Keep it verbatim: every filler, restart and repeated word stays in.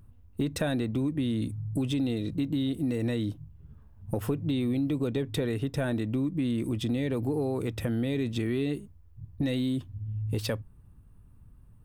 hitande duuɓi ujunere ɗiɗi e nayi. O fuɗɗi windugo deftere hitande duuɓi ujunere go'o e tammere jewe nayi e sappo.